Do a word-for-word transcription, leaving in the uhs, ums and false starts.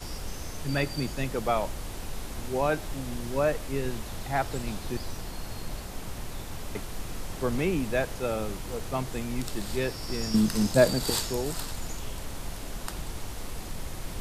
it makes me think about what what is happening to. Like, for me, that's a, a something you should get in in technical school.